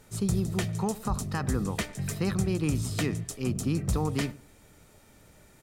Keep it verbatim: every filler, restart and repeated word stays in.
Asseyez-vous confortablement, fermez les yeux et détendez-vous.